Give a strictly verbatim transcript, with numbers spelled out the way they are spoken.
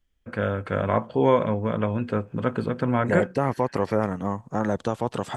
ك... كألعاب قوة، أو بقى لو أنت مركز أكتر مع الجري. لعبتها فترة فعلا، اه انا لعبتها فترة في